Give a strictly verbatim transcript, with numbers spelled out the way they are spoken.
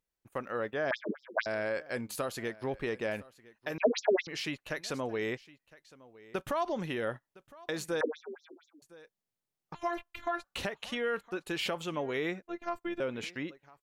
front of her again, uh, and starts to get gropey again. And she kicks him away. The problem here is that her, her kick here that, that shoves him away, like halfway down the street,